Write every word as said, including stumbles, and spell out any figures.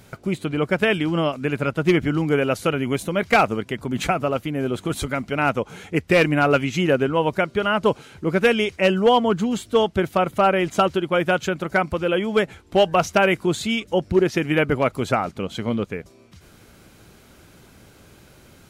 Acquisto di Locatelli, una delle trattative più lunghe della storia di questo mercato, perché è cominciata alla fine dello scorso campionato e termina alla vigilia del nuovo campionato. Locatelli è l'uomo giusto per far fare il salto di qualità al centrocampo della Juve? Può bastare così oppure servirebbe qualcos'altro, secondo te?